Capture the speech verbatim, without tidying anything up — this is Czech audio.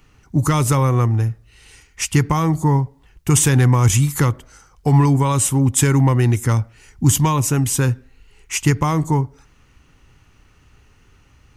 Ukázala na mne. Štěpánko, to se nemá říkat, omlouvala svou dceru maminka. Usmál jsem se. Štěpánko,